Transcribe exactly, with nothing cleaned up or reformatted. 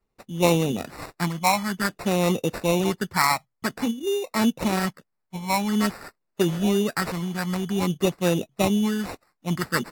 loneliness. And we've all heard that term, it's lonely at the top. But can you unpack loneliness for you as a leader, maybe in different venues, in different